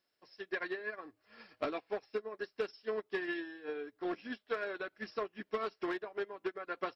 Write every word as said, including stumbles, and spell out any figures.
C'est derrière. Alors forcément des stations qui, euh, qui ont juste euh, la puissance du poste ont énormément de mal à passer.